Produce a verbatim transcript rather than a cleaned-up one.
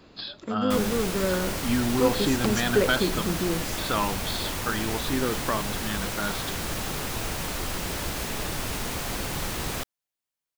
um, you will see them manifest themselves, or you will see those problems manifest.